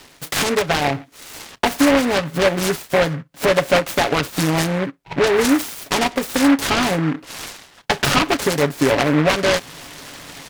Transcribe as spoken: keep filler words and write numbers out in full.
kind of a, a feeling of relief for, for the folks that were feeling relief, and at the same time, a complicated feeling, wondering